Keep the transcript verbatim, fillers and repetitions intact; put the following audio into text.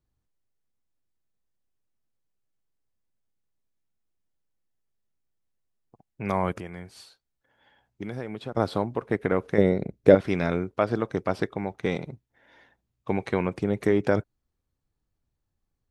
No, tienes, tienes ahí mucha razón porque creo que, que al final, pase lo que pase, como que, como que uno tiene que evitar